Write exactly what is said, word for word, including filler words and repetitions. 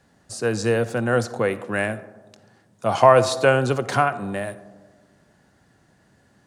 It's as if an earthquake rent the hearthstones of a continent.